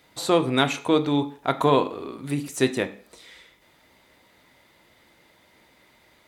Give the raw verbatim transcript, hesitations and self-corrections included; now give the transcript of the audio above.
na škodu, ako vy chcete.